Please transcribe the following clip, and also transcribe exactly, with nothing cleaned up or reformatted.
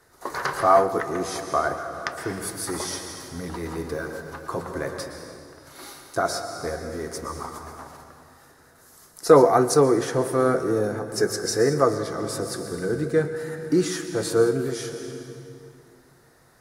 fahre ich bei fünfzig Milliliter komplett. Das werden wir jetzt mal machen. So, also ich hoffe, ihr habt jetzt gesehen, was ich alles dazu benötige. Ich persönlich